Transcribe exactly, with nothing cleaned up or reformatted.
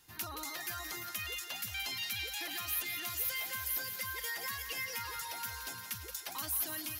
असली